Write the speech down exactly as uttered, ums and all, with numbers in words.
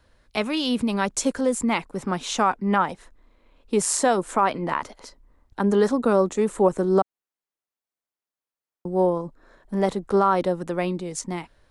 Every evening I tickle his neck with my sharp knife. He is so frightened at it. And the little girl drew forth a long wall and let it glide over the reindeer's neck.